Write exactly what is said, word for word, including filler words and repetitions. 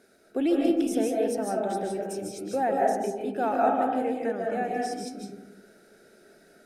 Poliitik ise eitas avalduste võltsimist, öeldes, et iga allakirjutanu teadis, mis